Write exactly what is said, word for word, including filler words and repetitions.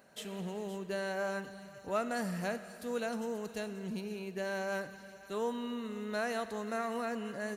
شهودا ومهدت له تمهيدا ثم يطمع أن